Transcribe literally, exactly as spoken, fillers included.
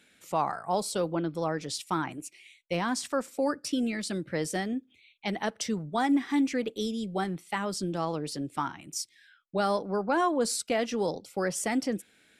far. Also one of the largest fines. They asked for fourteen years in prison and up to one hundred eighty-one thousand dollars in fines. Well, Worrell was scheduled for a sentence